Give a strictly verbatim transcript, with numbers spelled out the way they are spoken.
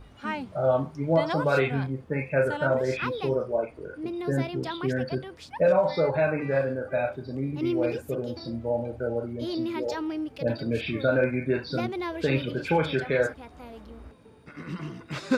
هاي Um, you want somebody who you think has a foundation sort of like this, experiences, and also having that in their past is an easy way to put in some vulnerability and some guilt and some issues. I know you did some things with the choice your character.